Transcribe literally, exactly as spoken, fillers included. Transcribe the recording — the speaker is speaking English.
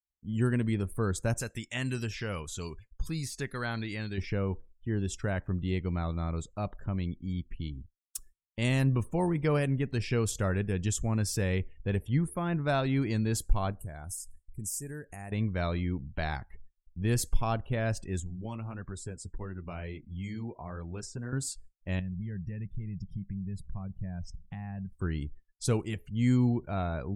you're going to be the first. That's at the end of the show. So please stick around to the end of the show. Hear this track from Diego Maldonado's upcoming E P. And before we go ahead and get the show started, I just want to say that if you find value in this podcast, consider adding value back. This podcast is one hundred percent supported by you, our listeners, and we are dedicated to keeping this podcast ad-free. So if you uh,